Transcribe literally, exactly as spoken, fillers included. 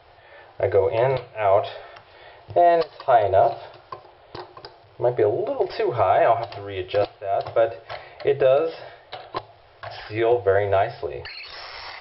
I go in, out, and it's high enough. Might be a little too high, I'll have to readjust that, but it does seal very nicely.